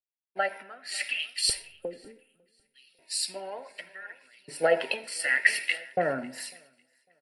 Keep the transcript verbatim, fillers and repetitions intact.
Like most skinks, they eat small invertebrates like insects and worms.